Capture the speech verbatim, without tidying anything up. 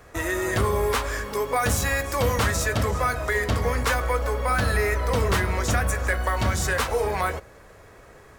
tó bá ṣe tó rí ṣe tó bá gbé tó ń jábọ́ tó bá lè tó rí mo ṣá ti tẹpá mọ́ṣẹ́ ó máa.